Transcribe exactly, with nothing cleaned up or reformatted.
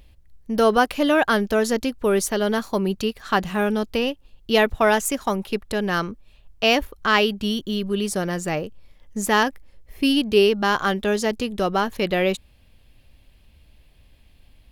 দবাখেলৰ আন্তৰ্জাতিক পৰিচালনা সমিতিক সাধাৰণতে ইয়াৰ ফৰাচী সংক্ষিপ্ত নাম এফ আই ডি ই বুলি জনা যায়, যাক ফি ডে বা আন্তৰ্জাতিক দবা ফেডাৰেশ্যন বুলি কোৱা হয়।